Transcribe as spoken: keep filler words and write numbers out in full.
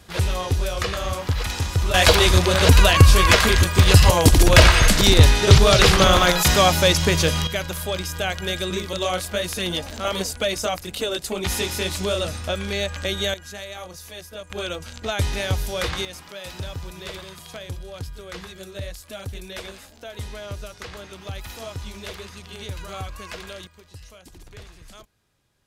Well known, well known. Black nigga with a black trigger creeping through your home, boy. Yeah, the world is mine like the Scarface picture. Got the forty stock, nigga, leave a large space in you. I'm in space off the killer twenty-six inch Willa. Amir and Young Jay, I was fenced up with them. Locked down for a year, spreading up with niggas. Trade war stories, leaving lead stuck in niggas. thirty rounds out the window like fuck you niggas. You get robbed cause you know you put your trust in bitches. I'm